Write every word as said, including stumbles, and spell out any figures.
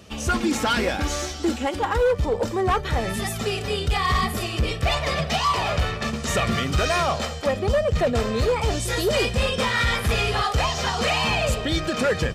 Sa Visayas, daghan kaayo ko og malabhan. Sa Spitiga, City Philippines. Sa Mindanao, pwede na ekonomiya M C. Spitiga, Sigo, Wipawi. Speed Detergent.